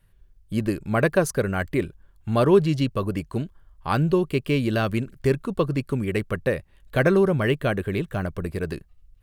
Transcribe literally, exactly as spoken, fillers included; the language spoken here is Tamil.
இது மடகாஸ்கர் நாட்டில் மரோஜிஜி பகுதிக்கும் அந்தோ கெகெஇலாவின் தெற்குப் பகுதிக்கும் இடைப்பட்ட கடலோர மழைக்காடுகளில் காணப்படுகிறது.